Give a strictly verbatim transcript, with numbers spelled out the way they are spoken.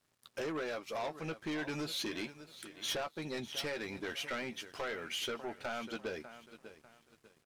Arabs often appeared in the city, shouting and chanting their strange prayers several times a day.